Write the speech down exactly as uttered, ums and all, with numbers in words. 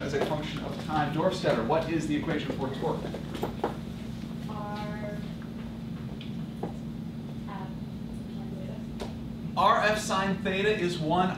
as a function of time. Dorfstetter, what is the equation for torque? R F sine theta is one